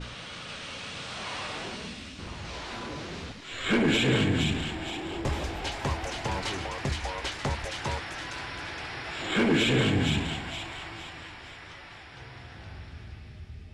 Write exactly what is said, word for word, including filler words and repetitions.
Finish him! Finish him!